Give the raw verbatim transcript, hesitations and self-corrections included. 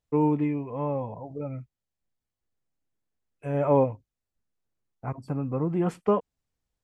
برودي و- اه أو- اه آه. احمد سامي البارودي يا اسطى.